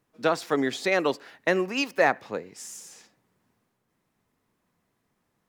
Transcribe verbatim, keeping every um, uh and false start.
dust from your sandals and leave that place.